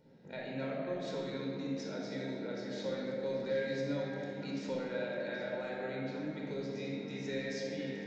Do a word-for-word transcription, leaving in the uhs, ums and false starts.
Uh, in our code, so we don't need, as you as you saw in the code, there is no need for a, a library include, because the, this A S P